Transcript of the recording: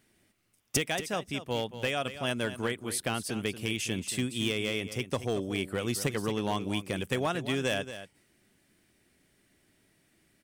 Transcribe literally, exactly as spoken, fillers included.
Dick, I Dick, tell, I tell people, people they ought to plan their great Wisconsin vacation to E A A and take the whole week, or at least take a really long weekend. If they want to do that,